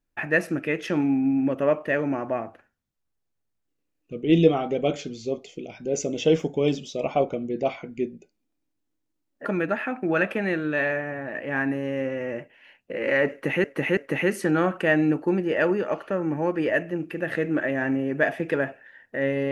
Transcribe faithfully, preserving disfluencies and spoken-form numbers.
احداث ما كانتش م- مترابطه قوي مع بعض. طب ايه اللي ما عجبكش بالظبط في الاحداث؟ انا شايفه كويس بصراحة وكان بيضحك جدا. كان بيضحك، ولكن ال يعني آه، تحس تحس تحس ان هو كان كوميدي قوي اكتر ما هو بيقدم كده خدمه، يعني بقى فكره.